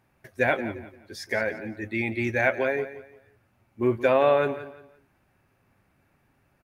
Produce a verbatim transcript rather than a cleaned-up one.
that and just got into D and D that way. Moved on.